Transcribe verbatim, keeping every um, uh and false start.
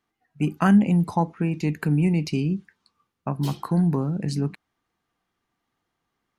The unincorporated community of Macumba is located in the town.